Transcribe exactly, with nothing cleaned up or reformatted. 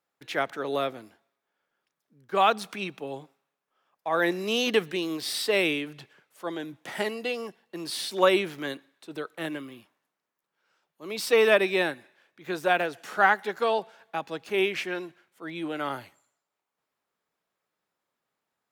chapter eleven. God's people are in need of being saved from impending enslavement to their enemy. Let me say that again, because that has practical application for you and I.